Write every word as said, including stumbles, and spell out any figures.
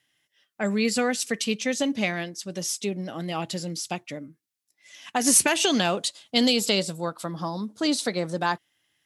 a resource for teachers and parents with a student on the autism spectrum. As a special note, in these days of work from home, please forgive the back